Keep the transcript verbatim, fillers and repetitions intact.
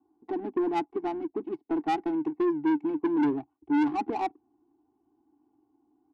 करने के बाद आपके सामने कुछ इस प्रकार का इंटरफेस देखने को मिलेगा। तो यहाँ पे आप